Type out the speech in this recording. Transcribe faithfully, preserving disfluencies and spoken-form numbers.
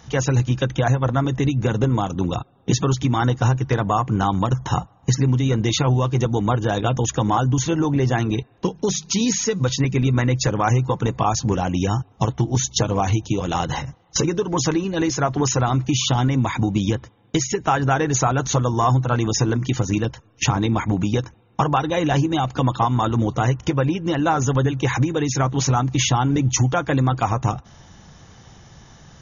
कि असल हकीकत क्या है, वरना मैं तेरी गर्दन मार दूंगा। इस पर उसकी माँ ने कहा कि तेरा बाप नामर्द था, इसलिए मुझे ये अंदेशा हुआ कि जब वो मर जाएगा तो उसका माल दूसरे लोग ले जाएंगे। तो उस चीज से बचने के लिए मैंने एक चरवाहे को अपने पास बुला लिया और तू उस चरवाहे की औलाद है। सैयदुल मुरसलीन अलैहिस्सलातु वस्सलाम की शान महबूबियत, इससे ताजदार रिसालत सल्लल्लाहु अलैहि वसल्लम की फजीलत, शान महबूबियत और बारगाह इलाही में आपका मकाम मालूम होता है कि वलीद ने अल्लाह अज़्ज़ा वजल के हबीब अलैहिस्सलातु वस्सलाम की शान में एक झूठा कलिमा कहा था